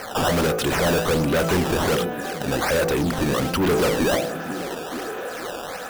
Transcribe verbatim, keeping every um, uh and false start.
حملت رسالة لا تنتشر أن الحياة يمكن أن تولد فيها.